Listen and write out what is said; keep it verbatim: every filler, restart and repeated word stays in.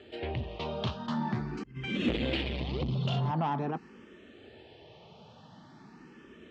Ano ada